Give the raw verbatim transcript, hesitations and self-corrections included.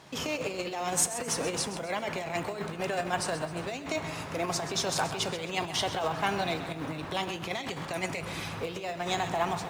Dije, el Avanzar es, es un programa que arrancó el primero de marzo del dos mil veinte. Tenemos aquellos, aquellos que veníamos ya trabajando en el, en el plan quinquenal, que justamente el día de mañana estaremos,